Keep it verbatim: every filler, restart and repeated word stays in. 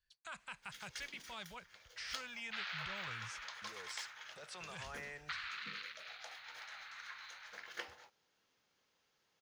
seventy-five what? Trillion dollars. Yes, that's on the high end.